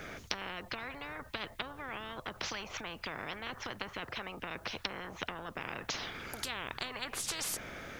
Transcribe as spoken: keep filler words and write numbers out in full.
a gardener, but overall a placemaker, and that's what this upcoming book is all about. Yeah, and it's just